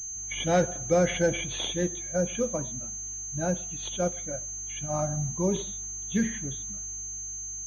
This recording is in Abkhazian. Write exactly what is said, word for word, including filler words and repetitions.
Шәарҭ баша шәысшеит ҳәа шәыҟазма? Насгьы сҿаԥхьа шәаарымгоз џьышәшьозма?